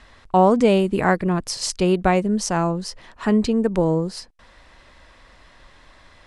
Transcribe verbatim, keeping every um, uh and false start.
All day the Argonauts stayed by themselves, hunting the bulls.